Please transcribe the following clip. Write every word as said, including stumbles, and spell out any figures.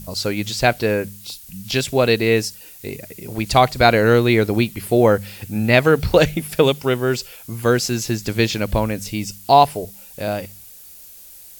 So you just have to, just what it is. We talked about it earlier the week before. Never play Phillip Rivers versus his division opponents. He's awful. Uh,